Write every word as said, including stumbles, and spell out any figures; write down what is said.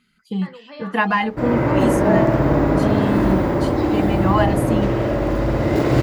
Porque eu trabalho com com isso, né, de de ver melhor, assim